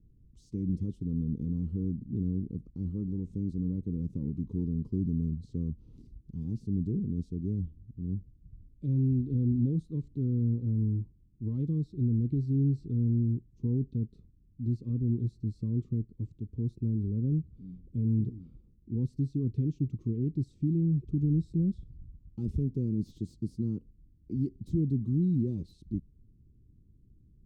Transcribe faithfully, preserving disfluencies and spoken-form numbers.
stayed in touch with them, and, and I heard, you know, I heard little things on the record that I thought would be cool to include them in. So I asked them to do it, and they said, yeah, you know. And um, most of the um, writers in the magazines um, wrote that this album is the soundtrack of the post nine eleven. Mm. And mm. was this your intention to create this feeling to the listeners? I think that it's just, it's not, to a degree, yes.